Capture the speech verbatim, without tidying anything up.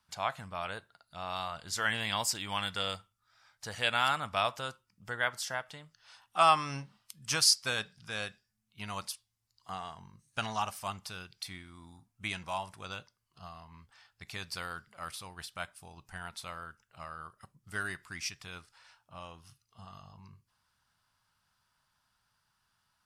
talking about it. Uh, is there anything else that you wanted to to hit on about the Big Rapids Trap Team? Um, just that that you know it's um, been a lot of fun to to be involved with it. Um, the kids are, are so respectful. The parents are are very appreciative of um,